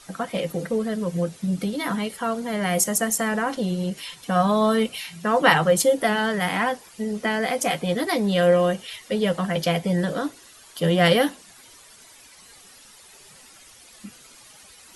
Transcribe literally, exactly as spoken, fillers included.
có thể phụ thu thêm một một tí nào hay không, hay là sao sao sao đó thì trời ơi, nó bảo vậy chứ ta đã ta đã trả tiền rất là nhiều rồi, bây giờ còn phải trả tiền nữa, kiểu vậy á.